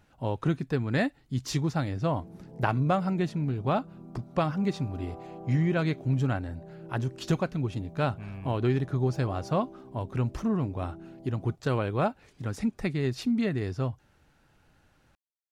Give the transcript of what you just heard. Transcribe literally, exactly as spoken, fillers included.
어, 그렇기 때문에 이 지구상에서 남방 한계식물과 북방 한계식물이 유일하게 공존하는 아주 기적 같은 곳이니까 음. 어, 너희들이 그곳에 와서 어, 그런 푸르름과 이런 곶자왈과 이런 생태계의 신비에 대해서